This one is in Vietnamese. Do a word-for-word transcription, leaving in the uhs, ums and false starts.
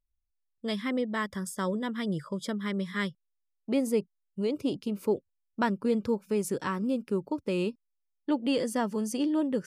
Ngày hai mươi ba tháng sáu năm hai nghìn không trăm hai mươi hai. Biên dịch Nguyễn Thị Kim Phụng. Bản quyền thuộc về dự án nghiên cứu quốc tế. Lục địa già vốn dĩ luôn được